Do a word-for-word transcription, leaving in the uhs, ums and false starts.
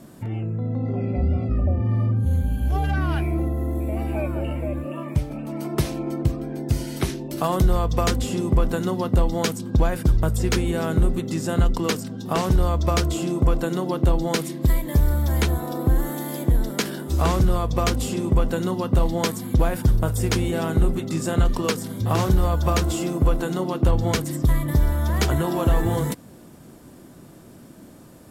I don't know about you, but I know what I want. Wife, material, no be designer clothes. I don't know about you, but I know what I want. I know, I know, I know. I don't know about you, but I know what I want. Wife, material, no be designer clothes. I don't know about you, but I know what I want. I know, I know what I want.